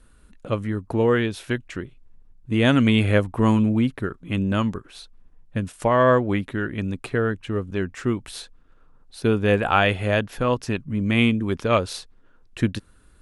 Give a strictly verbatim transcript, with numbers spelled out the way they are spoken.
of your glorious victory, the enemy have grown weaker in numbers and far weaker in the character of their troops, so that I had felt it remained with us to